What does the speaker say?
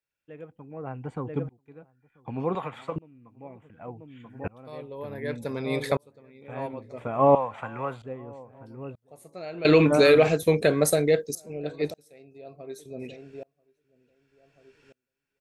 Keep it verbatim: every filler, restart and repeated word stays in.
اللي جابت مجموعة هندسة وطب وكده، هم برضه كانوا في صدمة من مجموعهم في الأول، يعني وأنا اه جايب اللي هو انا جايب تمانين. تمانين خمسة وتمانين العبط فاهم، ده. فاه فاللي هو ازاي يا اسطى، فاللي هو خاصة علم علوم تلاقي الواحد فيهم كان مثلا جايب تسعين ولا ايه تسعين دي يا نهار اسود.